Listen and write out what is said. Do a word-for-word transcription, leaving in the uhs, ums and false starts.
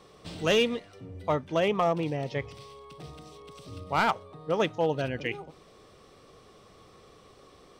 Blame or blame mommy magic. Wow, really full of energy.